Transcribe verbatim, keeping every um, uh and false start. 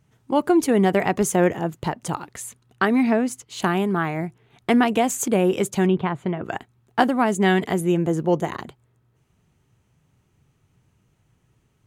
Welcome to another episode of Pep Talks. I'm your host, Cheyenne Meyer, and my guest today is Tony Casanova, otherwise known as the Invisible Dad.